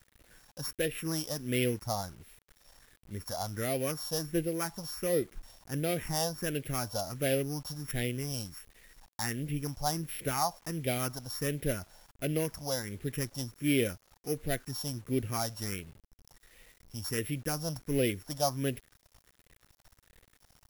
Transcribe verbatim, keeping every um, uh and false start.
especially at meal times. Mister Andrawa says there's a lack of soap and no hand sanitizer available to detainees, and he complains staff and guards at the centre are not wearing protective gear or practising good hygiene. He says he doesn't believe the government